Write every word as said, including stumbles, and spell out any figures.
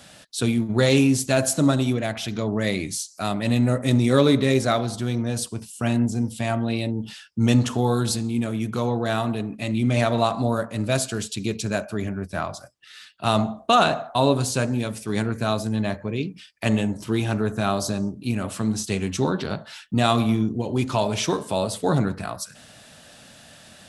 So you raise, that's the money you would actually go raise. Um, and in, in the early days, I was doing this with friends and family and mentors. And, you know, you go around and, and you may have a lot more investors to get to that three hundred thousand. Um, but all of a sudden you have three hundred thousand in equity and then three hundred thousand, you know, from the state of Georgia. Now you, what we call the shortfall is four hundred thousand.